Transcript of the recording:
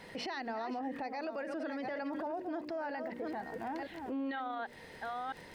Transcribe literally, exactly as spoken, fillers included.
Castellano, vamos a destacarlo, por eso solamente hablamos con vos, no todos hablan castellano, ¿no? No, no.